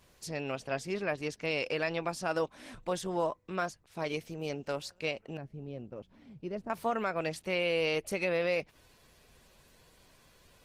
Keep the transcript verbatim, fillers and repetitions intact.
en nuestras islas, y es que el año pasado pues hubo más fallecimientos que nacimientos. Y de esta forma, con este cheque bebé